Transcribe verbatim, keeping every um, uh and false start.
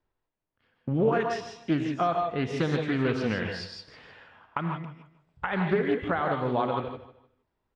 What is up, Asymmetry listeners? I'm I'm very proud of a lot of the